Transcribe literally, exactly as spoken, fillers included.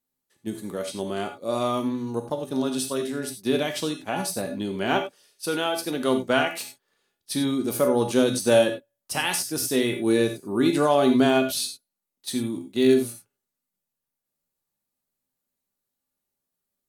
New congressional map. Um, Republican legislatures did actually pass that new map. So now it's going to go back to the federal judge that tasked the state with redrawing maps to give